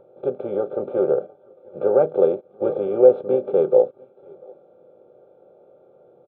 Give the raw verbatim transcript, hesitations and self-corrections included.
to your computer directly with a U S B cable.